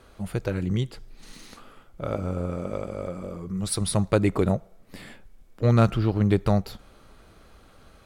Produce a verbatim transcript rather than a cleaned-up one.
En fait, à la limite, euh, moi, ça me semble pas déconnant. On a toujours une détente